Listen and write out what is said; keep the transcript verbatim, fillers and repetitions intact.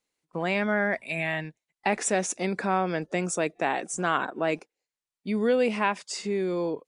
glamour and excess income and things like that. It's not. Like, you really have to